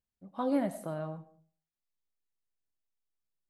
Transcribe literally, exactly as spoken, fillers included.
확인했어요.